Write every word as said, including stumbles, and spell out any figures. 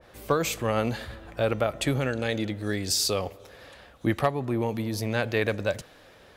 First run at about two hundred ninety degrees, so we probably won't be using that data, but that